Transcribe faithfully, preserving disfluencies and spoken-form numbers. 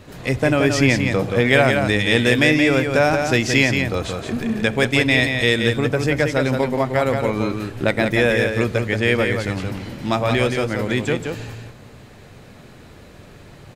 Está novecientos, el grande, el de medio está seiscientos. Después tiene el de frutas secas, sale un poco más caro por la cantidad de frutas que lleva, que son más valiosas, mejor dicho.